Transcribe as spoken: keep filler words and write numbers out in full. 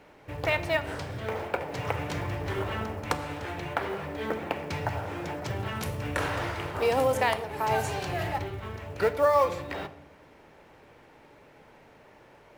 Stand two. Beautiful's got the prize. Good throws.